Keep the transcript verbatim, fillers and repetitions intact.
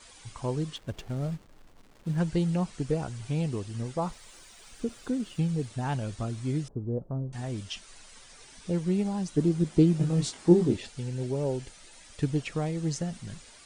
A college, a term, and have been knocked about and handled in a rough but good-humoured manner by youths of their own age. They realized that it would be the most foolish thing in the world to betray resentment